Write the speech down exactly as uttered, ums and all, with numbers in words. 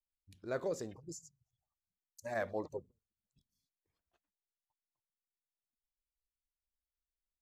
La cosa interessante è molto...